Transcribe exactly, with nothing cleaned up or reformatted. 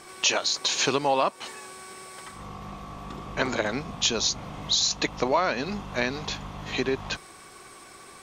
just fill them all up, and then just stick the wire in and hit it